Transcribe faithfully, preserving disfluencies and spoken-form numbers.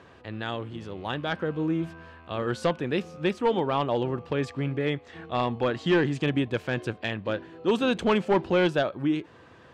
and now he's a linebacker, I believe, uh, or something. They they throw him around all over the place, Green Bay. Um, but here he's going to be a defensive end. But those are the twenty-four players that we